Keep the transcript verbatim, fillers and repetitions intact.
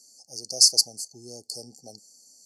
Also das, was man früher kennt, man